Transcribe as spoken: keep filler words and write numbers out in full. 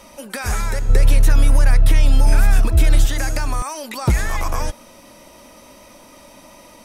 God, they, they can't tell me what I can't move. Mechanic shit, I got my own block.